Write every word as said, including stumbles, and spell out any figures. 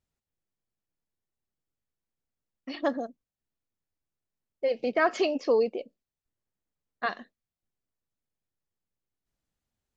对，比较清楚一点啊。